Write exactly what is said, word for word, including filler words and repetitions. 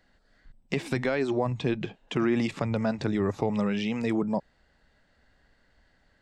If the guys wanted to really fundamentally reform the regime, they would not